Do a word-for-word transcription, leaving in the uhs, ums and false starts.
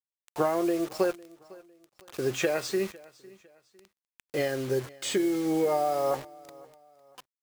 grounding clip to the chassis, and the two uh,